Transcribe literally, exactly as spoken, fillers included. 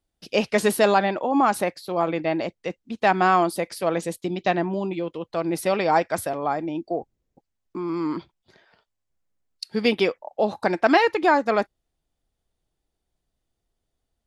ehkä se sellainen oma seksuaalinen, että, että mitä mä oon seksuaalisesti, mitä ne mun jutut on, niin se oli aika sellainen niin kuin, mm, hyvinkin ohkainen. Mä jotenkin ajatellut, että